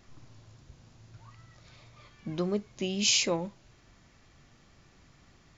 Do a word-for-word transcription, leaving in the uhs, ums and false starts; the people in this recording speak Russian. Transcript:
думать ты еще